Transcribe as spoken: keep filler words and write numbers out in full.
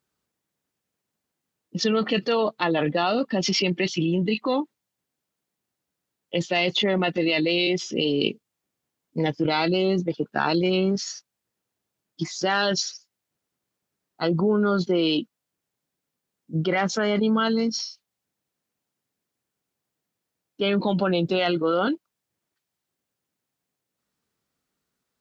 Es un objeto alargado, casi siempre cilíndrico. Está hecho de materiales eh, naturales, vegetales, quizás algunos de grasa de animales. Tiene un componente de algodón.